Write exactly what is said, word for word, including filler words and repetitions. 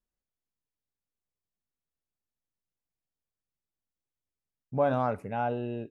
Bueno, al final